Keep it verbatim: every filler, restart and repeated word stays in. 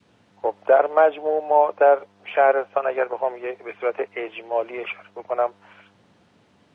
خب در مجموع ما در شهرستان اگر بخوام به صورت اجمالی اشاره بکنم